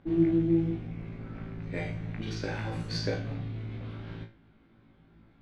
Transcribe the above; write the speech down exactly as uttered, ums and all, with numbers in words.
Okay, just a half a step.